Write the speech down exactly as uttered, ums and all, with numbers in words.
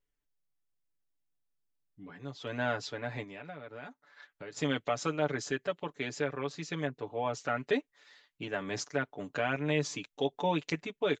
Bueno, suena, suena genial, la verdad. A ver si me pasas la receta porque ese arroz sí se me antojó bastante. Y la mezcla con carnes y coco. ¿Y qué tipo de